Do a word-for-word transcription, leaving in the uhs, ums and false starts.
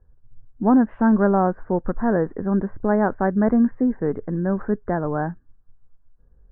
One of Shangri-La's four propellers is on display outside Meddings Seafood in Milford, Delaware.